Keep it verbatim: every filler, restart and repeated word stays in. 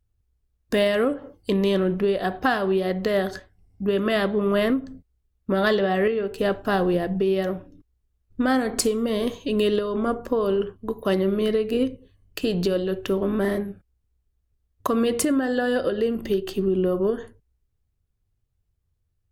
Pero I nino dwe apar wiye adek dwe me abungwen mwaka alip aryo ki apar wiye abiro. Man otimme I nge lobo mapol gukwanyo mitigi ki jolo tuko man. Komiti ma loyo Olympic I wi lobo